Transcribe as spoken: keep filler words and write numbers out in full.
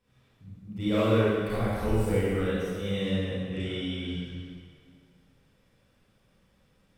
the other kind of co-favorite in the